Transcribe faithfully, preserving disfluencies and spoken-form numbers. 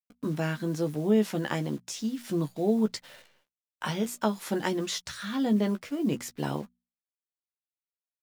waren sowohl von einem tiefen Rot als auch von einem strahlenden Königsblau.